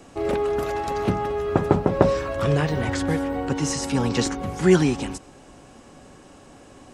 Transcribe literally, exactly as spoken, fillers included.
I'm not an expert, but this is feeling just really against